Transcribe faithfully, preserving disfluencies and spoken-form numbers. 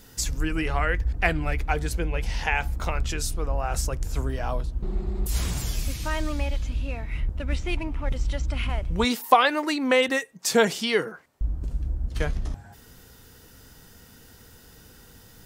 It's really hard, and like I've just been like half conscious for the last like three hours. We finally made it to here. The receiving port is just ahead. We finally made it to here. Okay.